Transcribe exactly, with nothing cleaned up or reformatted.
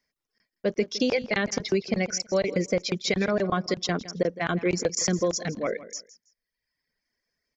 But the key advantage we can exploit is that you generally want to jump to the boundaries of symbols and words.